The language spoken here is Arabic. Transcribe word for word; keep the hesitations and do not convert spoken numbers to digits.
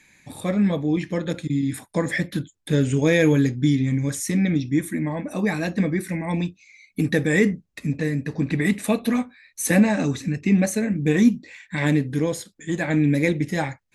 مؤخرا ما بقوش برضك يفكروا في حته صغير ولا كبير، يعني هو السن مش بيفرق معاهم قوي على قد ما بيفرق معاهم ايه. انت بعيد، انت انت كنت بعيد فتره، سنه او سنتين مثلا، بعيد عن الدراسه، بعيد عن المجال بتاعك.